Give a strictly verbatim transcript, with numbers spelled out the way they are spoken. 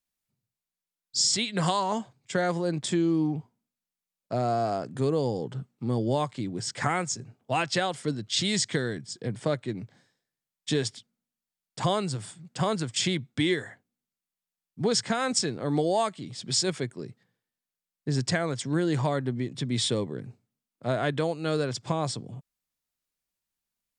Seton Hall traveling to uh, good old Milwaukee, Wisconsin. Watch out for the cheese curds and fucking just tons of tons of cheap beer. Wisconsin or Milwaukee specifically is a town that's really hard to be to be sober in. I, I don't know that it's possible.